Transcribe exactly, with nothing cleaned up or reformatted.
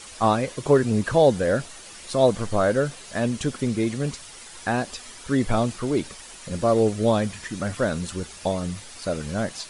I accordingly called there, saw the proprietor, and took the engagement at three pounds per week, and a bottle of wine to treat my friends with on Saturday nights.